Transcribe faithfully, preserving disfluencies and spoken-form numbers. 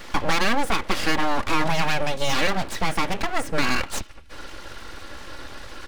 when I was at the huddle earlier in the year, which was, I think it was March,